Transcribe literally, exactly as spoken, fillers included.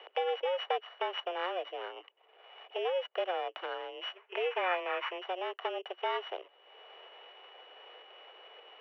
There was no such stuff when I was young. In those good old times, these very notions had not come into fashion.